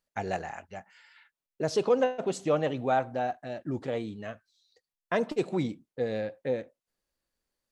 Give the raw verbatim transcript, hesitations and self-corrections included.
alla larga. La seconda questione riguarda eh, l'Ucraina. Anche qui eh, eh,